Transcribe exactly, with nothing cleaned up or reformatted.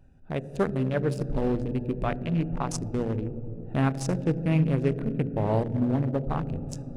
I certainly never supposed that he could by any possibility have such a thing as a cricket ball in one of the pockets.